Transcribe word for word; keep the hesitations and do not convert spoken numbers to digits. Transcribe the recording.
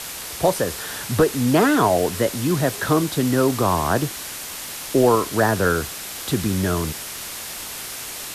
Paul says, but now that you have come to know God, or rather, to be known